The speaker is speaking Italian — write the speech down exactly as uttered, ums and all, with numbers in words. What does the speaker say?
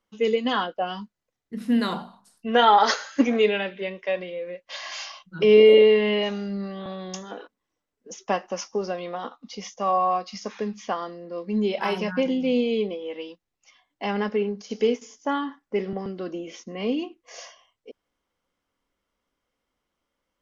avvelenata? No, No, quindi non è Biancaneve. no. Ehm, Aspetta, scusami, ma ci sto, ci sto pensando. Quindi ha i Vai, vai. capelli neri, è una principessa del mondo Disney